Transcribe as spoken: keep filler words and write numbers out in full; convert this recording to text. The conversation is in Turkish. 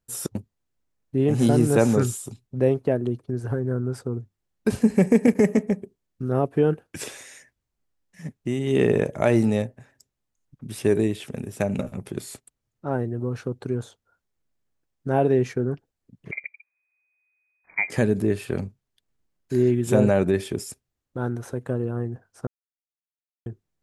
Nasılsın? İyiyim, İyi, sen sen nasılsın? nasılsın? Denk geldi, ikimiz aynı anda sorduk. Ne yapıyorsun? İyi, aynı. Bir şey değişmedi. Sen ne yapıyorsun? Aynı, boş oturuyorsun. Nerede yaşıyordun? Kale'de yaşıyorum. İyi, Sen güzel. nerede yaşıyorsun? Ben de Sakarya, aynı.